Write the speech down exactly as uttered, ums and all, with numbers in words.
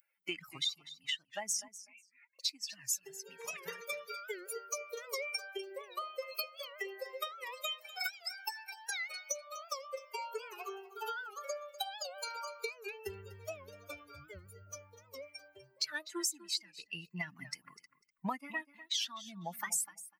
دل خوشی میشد و زود چیز را از دست می‌بردم. چند روزی بیشتر به عید نمانده بود. مادرم شام مفصل